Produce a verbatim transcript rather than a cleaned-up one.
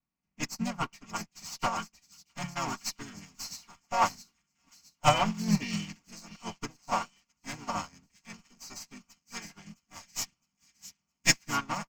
It's never too late to start, and no experience is required. All you need is an open heart and mind and consistent daily action. If you're not